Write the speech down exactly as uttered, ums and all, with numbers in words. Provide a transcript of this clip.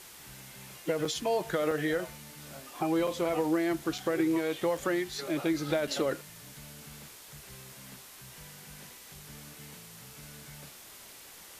We have a small cutter here, and we also have a ram for spreading uh, door frames and things of that sort.